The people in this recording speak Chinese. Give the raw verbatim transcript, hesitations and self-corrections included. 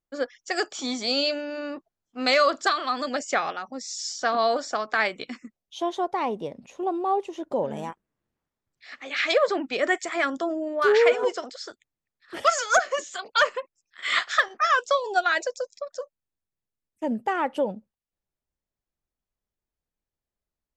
就是这个体型没有蟑螂那么小了，会稍稍大一点。稍稍大一点，除了猫就是狗了嗯，呀。哎呀，还有一种别的家养动物啊，还有一种就是不是什么很大众的啦，这这这这很大众，